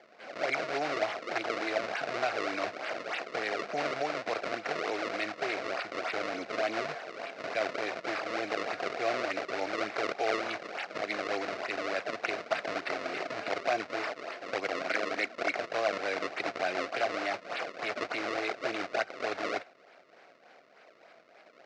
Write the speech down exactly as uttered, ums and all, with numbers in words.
Hay una, en realidad, una reunión. Eh, una muy importante, obviamente, la situación en Ucrania. Ya ustedes están viendo la situación en este momento. Hoy ha habido una ataque bastante importante sobre la red eléctrica, toda la red eléctrica de Ucrania, y esto tiene un impacto directo